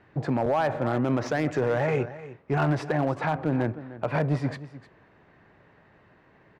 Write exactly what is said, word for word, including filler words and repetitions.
to my wife, and I remember saying to her, hey, you don't understand what's happened, and I've had this experience.